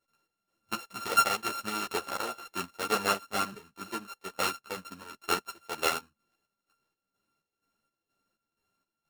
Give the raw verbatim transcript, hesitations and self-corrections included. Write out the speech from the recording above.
Wichtiges Ereignis ist auch, den Feuerwehrern im Bildungsbereich Kontinuität zu verleihen.